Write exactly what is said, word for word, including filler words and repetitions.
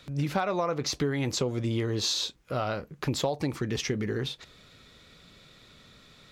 You've had a lot of experience over the years uh, consulting for distributors.